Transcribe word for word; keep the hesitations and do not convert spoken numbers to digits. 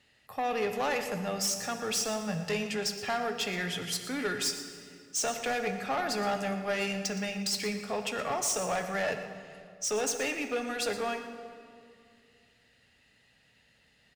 quality of life than those cumbersome and dangerous power chairs or scooters. Self-driving cars are on their way into mainstream culture also, I've read. So us baby boomers are going